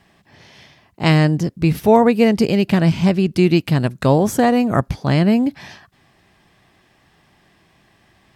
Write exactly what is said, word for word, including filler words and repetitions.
And before we get into any kind of heavy duty kind of goal setting or planning,